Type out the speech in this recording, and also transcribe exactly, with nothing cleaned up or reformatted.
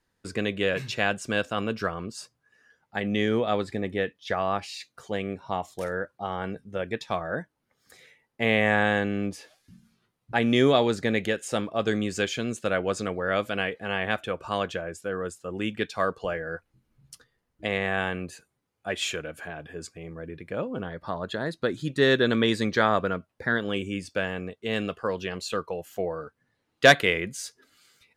was going to get Chad Smith on the drums. I knew I was going to get Josh Klinghoffer on the guitar. And I knew I was going to get some other musicians that I wasn't aware of. And I, and I have to apologize. There was the lead guitar player, and I should have had his name ready to go, and I apologize, but he did an amazing job. And apparently he's been in the Pearl Jam circle for decades.